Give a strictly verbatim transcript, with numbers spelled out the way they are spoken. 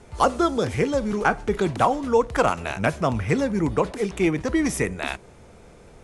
අදම හෙළවිරු ඇප් එක ඩවුන්ලෝඩ් කරන්න. නැත්නම් හෙළවිරු ඩොට් එල් කේ වෙත පිවිසෙන්න.